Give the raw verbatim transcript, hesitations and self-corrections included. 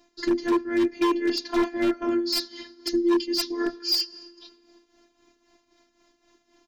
Contemporary painters taught Aragonés to make his works.